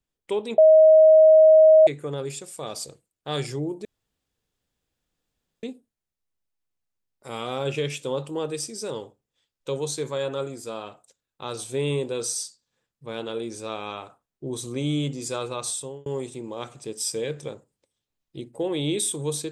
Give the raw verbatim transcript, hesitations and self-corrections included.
Todo que o analista faça ajude a gestão a tomar decisão. Então você vai analisar as vendas, vai analisar os leads, as ações de marketing, etcétera. E com isso você